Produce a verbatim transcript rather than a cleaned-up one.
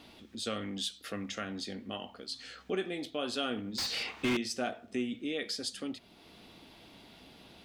zones from transient markers. What it means by zones is that the E X S twenty